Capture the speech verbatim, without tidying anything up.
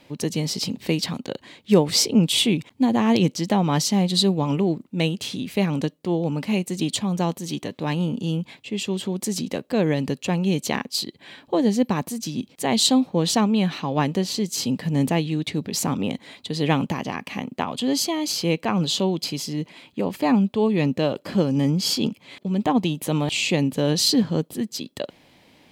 这件事情非常的有兴趣。那大家也知道嘛，现在就是网络媒体非常的多，我们可以自己创造自己的短影音，去输出自己的个人的专业价值，或者是把自己在生活上面好玩的事情可能在 YouTube 上面就是让大家看到。就是现在斜杠的收入其实有非常多元的可能性，我们到底怎么选择适合自己的？